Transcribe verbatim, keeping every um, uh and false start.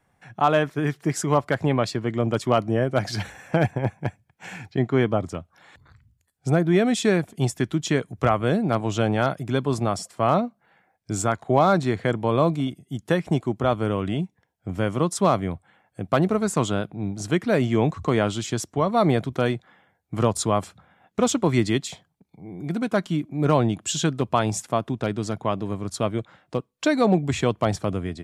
Ale w, w tych słuchawkach nie ma się wyglądać ładnie, także dziękuję bardzo. Znajdujemy się w Instytucie Uprawy, Nawożenia i Gleboznawstwa, Zakładzie Herbologii i Technik Uprawy Roli we Wrocławiu. Panie profesorze, zwykle Jung kojarzy się z Puławami, a tutaj Wrocław. Proszę powiedzieć, gdyby taki rolnik przyszedł do państwa, tutaj do zakładu we Wrocławiu, to czego mógłby się od państwa dowiedzieć?